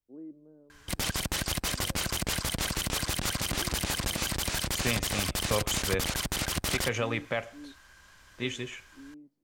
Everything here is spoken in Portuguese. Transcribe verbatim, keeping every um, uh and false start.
Slim. Sim, sim, estou a perceber. Ficas ali perto. Diz, diz.